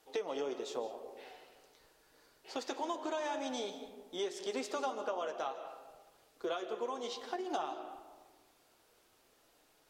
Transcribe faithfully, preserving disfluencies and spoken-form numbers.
ってもよいでしょう。そしてこの暗闇にイエス・キリストが向かわれた暗いところに光が